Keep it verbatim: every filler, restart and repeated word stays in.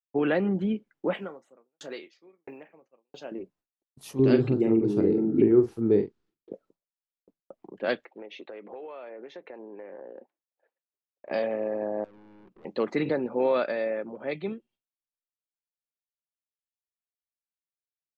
هولندي واحنا ما اتفرجناش عليه، شور ان احنا ما اتفرجناش عليه. شور متاكد يعني مليون في المية متاكد. ماشي طيب هو يا باشا كان آه... آه... انت قلت لي كان هو آه... مهاجم